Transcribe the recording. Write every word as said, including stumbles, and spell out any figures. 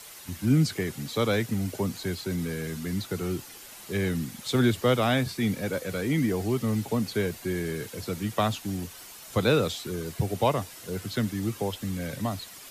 i videnskaben, så er der ikke nogen grund til at sende øh, mennesker derud. Øh, så vil jeg spørge dig, Sten, er der, er der egentlig overhovedet nogen grund til, at, øh, altså, at vi ikke bare skulle forlade os øh, på robotter, øh, for eksempel i udforskningen af Mars?